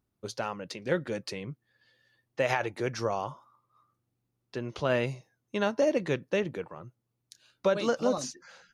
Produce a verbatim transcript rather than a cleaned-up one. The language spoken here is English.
most dominant team. They're a good team. They had a good draw. Didn't play, you know, they had a good, they had a good run. But Wait, let, let's,